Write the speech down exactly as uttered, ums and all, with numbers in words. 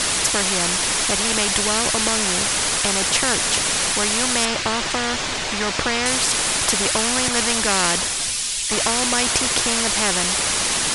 for him, that he may dwell among you, and a church where you may offer your prayers to the only living God, the Almighty King of heaven,